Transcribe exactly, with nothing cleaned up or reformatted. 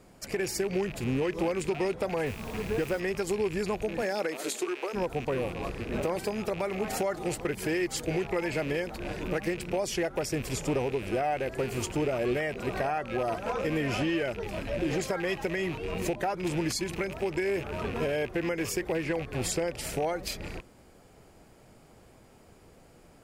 Cresceu muito, em oito anos dobrou de tamanho. E obviamente as rodovias não acompanharam, a infraestrutura urbana não acompanhou. Então nós estamos num trabalho muito forte com os prefeitos, com muito planejamento, para que a gente possa chegar com essa infraestrutura rodoviária, com a infraestrutura elétrica, água, energia, e justamente também focado nos municípios para a gente poder é, permanecer com a região pulsante, forte.